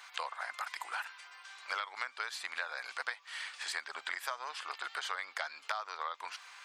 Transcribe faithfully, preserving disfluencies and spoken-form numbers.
Torra en particular. El argumento es similar en el P P. Se sienten utilizados, los del P S O E encantados de hablar con